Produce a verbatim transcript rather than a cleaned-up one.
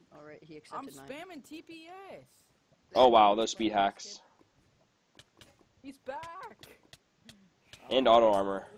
All right, he accepted I'm mine. spamming T P S. Oh wow, those speed hacks. He's back. And auto armor.